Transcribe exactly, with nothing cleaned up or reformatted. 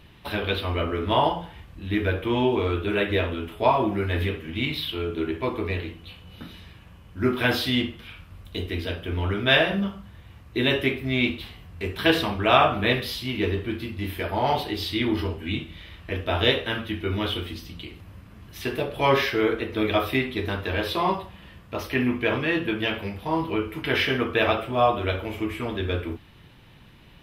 Très vraisemblablement, les bateaux de la guerre de Troie ou le navire d'Ulysse de l'époque homérique. Le principe est exactement le même et la technique est très semblable, même s'il y a des petites différences et si aujourd'hui elle paraît un petit peu moins sophistiquée. Cette approche ethnographique est intéressante parce qu'elle nous permet de bien comprendre toute la chaîne opératoire de la construction des bateaux.